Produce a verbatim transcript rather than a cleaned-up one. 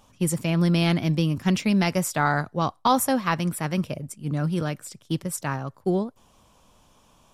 He's a family man, and being a country megastar while also having seven kids, you know he likes to keep his style cool